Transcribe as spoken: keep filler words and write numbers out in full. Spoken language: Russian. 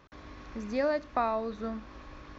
сделать паузу